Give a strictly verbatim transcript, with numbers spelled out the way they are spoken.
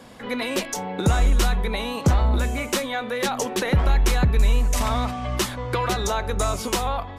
लाई लगनी लगी कईयां दे उत्ते तक अग नहीं हाँ कौड़ा लगदा सवा